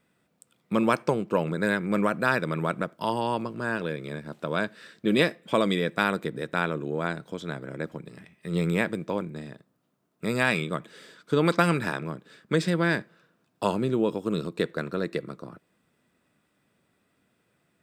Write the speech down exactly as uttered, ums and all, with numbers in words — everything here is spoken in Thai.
มันวัดตรงๆไม่ได้นะมันวัดได้แต่มันวัดแบบอ้อมากๆเลยอย่างเงี้ยนะครับแต่ว่าเดี๋ยวนี้พอเรามี data เราเก็บ data เรารู้ว่าโฆษณาไปแล้วได้ผลยังไงอย่างเงี้ยเป็นต้นนะฮะง่ายๆอย่างนี้ก่อนคือต้องมาตั้งคำถามก่อนไม่ใช่ว่าอ๋อไม่รู้ว่าคนอื่นเขาเก็บกันก็เลยเก็บมาก่อน